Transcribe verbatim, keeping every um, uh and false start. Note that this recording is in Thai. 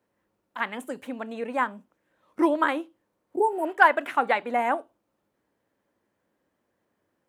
อ่านหนังสือพิมพ์วันนี้หรือยังรู้ไหมว่าม้มกลายเป็นข่าวใหญ่ไปแล้ว